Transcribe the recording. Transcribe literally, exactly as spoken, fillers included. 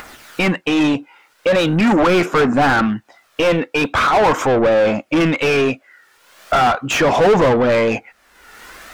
in a in a new way for them, in a powerful way, in a uh, Jehovah way,